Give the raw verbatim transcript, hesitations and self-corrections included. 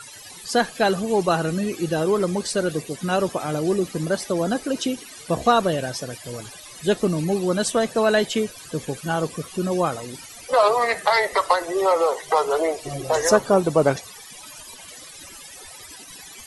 سږکال هغو بهرنیو ادارو له موږ سره د کوکنارو په اړولو کې مرسته ونه کړه چې پخوا به یې راسره کوله، ځکه نو موږ ونه سوای کولی چې د کوکنارو کښتونه واړوو. سږکال د بدخشان